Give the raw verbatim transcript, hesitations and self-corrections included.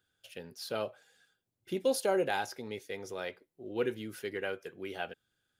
question. So people started asking me things like, what have you figured out that we haven't?